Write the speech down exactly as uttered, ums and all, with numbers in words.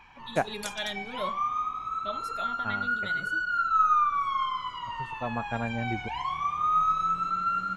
Pergi beli makanan dulu. Kamu suka makanan ah, yang gimana sih? Aku suka makanan yang dibuat